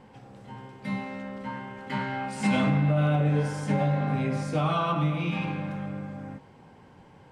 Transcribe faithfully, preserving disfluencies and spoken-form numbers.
Somebody said they saw me